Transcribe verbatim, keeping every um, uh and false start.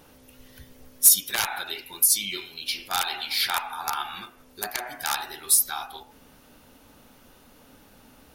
Si tratta del consiglio municipale di Shah Alam, la capitale dello stato.